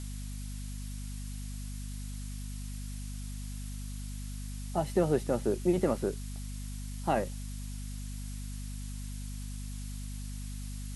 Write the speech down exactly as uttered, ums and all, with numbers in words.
あ、知ってます、知ってます。見てます。はい。